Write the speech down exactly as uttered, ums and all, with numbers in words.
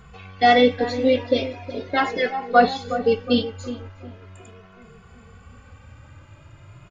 Daley contributed to President Bush's defeat.